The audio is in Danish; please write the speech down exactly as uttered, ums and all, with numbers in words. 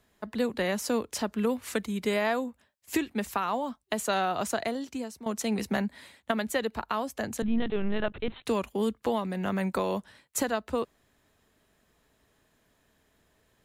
der blev, da jeg så Tableau, fordi det er jo fyldt med farver, altså, og så alle de her små ting, hvis man, når man ser det på afstand, så ligner det jo netop et stort rodet bord, men når man går tættere på,